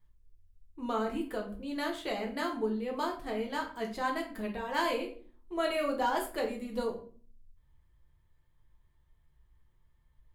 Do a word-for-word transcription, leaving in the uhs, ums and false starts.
મારી કંપનીના શેરના મૂલ્યમાં થયેલા અચાનક ઘટાડાએ મને ઉદાસ કરી દીધો.